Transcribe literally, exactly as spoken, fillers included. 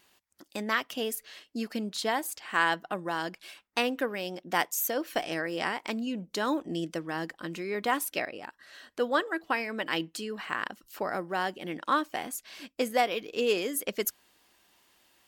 In that case, you can just have a rug anchoring that sofa area, and you don't need the rug under your desk area. The one requirement I do have for a rug in an office is that it is, if it's